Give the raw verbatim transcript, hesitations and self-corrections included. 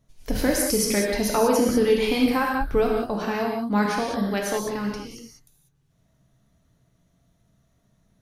The first district has always included Hancock, Brooke, Ohio, Marshall, and Wetzel counties.